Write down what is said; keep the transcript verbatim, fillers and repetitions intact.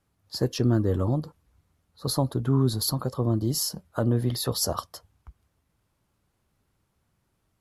sept chemin Des Landes, soixante-douze, cent quatre-vingt-dix à Neuville-sur-Sarthe